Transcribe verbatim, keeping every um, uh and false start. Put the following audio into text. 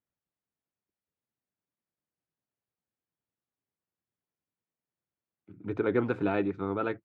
بتبقى جامدة في العادي، فما بالك